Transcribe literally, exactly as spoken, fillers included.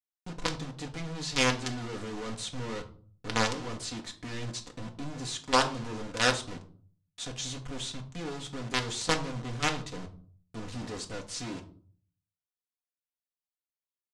The point of dipping his hands in the river once more, when all at once he experienced an indescribable embarrassment, such as a person feels when there is someone behind him whom he does not see.